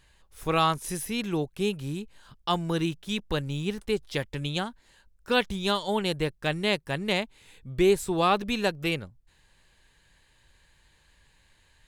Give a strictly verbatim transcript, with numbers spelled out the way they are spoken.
फ्रांसीसी लोकें गी अमरीकी पनीर ते चटनियां घटिया होने दे कन्नै-कन्नै बेसोआद बी लगदे न।